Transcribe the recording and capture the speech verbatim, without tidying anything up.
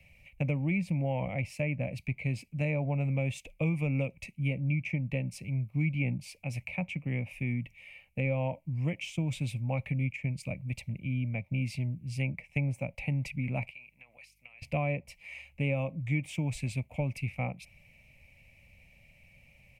Now, the reason why I say that is because they are one of the most overlooked yet nutrient-dense ingredients as a category of food. They are rich sources of micronutrients like vitamin E, magnesium, zinc, things that tend to be lacking in a westernized diet. They are good sources of quality fats.